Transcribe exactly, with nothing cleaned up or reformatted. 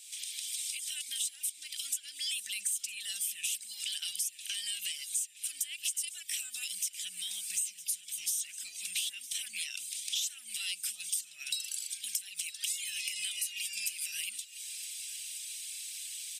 In Partnerschaft mit unserem Lieblingsdealer für Sprudel aus aller Welt. Von Sekt über Cava und Cremant bis hin zu Prosecco und Champagner. Schaumweinkontor. Und weil wir Bier genauso lieben wie Wein,